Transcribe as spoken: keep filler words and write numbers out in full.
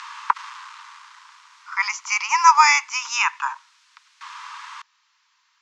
Холестериновая диета.